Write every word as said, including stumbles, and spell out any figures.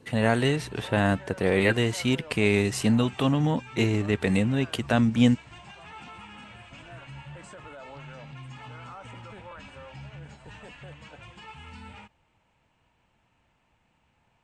generales, o sea, te atreverías a decir que siendo autónomo, eh, dependiendo de qué tan bien